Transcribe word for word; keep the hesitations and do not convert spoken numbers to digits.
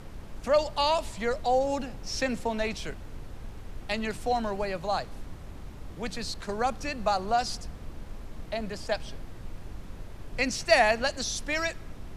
Throw off your old sinful nature and your former way of life, which is corrupted by lust and deception. Instead, let the Spirit